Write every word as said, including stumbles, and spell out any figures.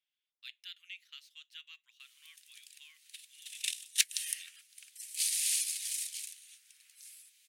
অত্যাধুনিক সাজসজ্জা বা প্ৰসাধনৰ পয়োভৰ কোনো